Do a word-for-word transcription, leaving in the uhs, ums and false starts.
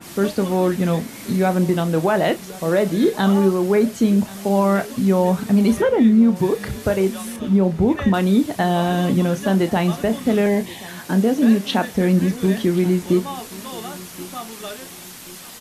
First of all, you know, you haven't been on the wallet already, and we were waiting for your, I mean, it's not a new book, but it's your book, Money, uh, you know, Sunday Times bestseller, and there's a new chapter in this book, you released it